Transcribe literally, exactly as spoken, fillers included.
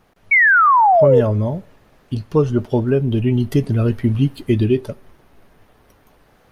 Premièrement, il pose le problème de l'unité de la République et de l'État.